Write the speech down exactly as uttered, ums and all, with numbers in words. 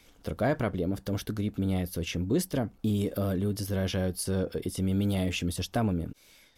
Другая проблема в том, что грипп меняется очень быстро, и э, люди заражаются этими меняющимися штаммами.